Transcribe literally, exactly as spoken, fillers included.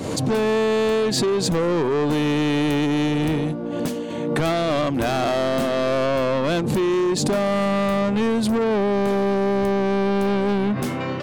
This place is holy. Come now and feast on His word.